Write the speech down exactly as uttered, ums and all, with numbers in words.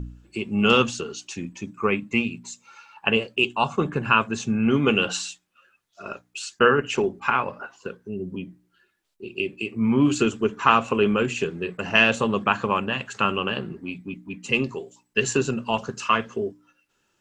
It nerves us to, to great deeds. And it, it often can have this numinous uh, spiritual power that you know, we it, it moves us with powerful emotion. The, the hairs on the back of our neck stand on end. We, we, we tingle. This is an archetypal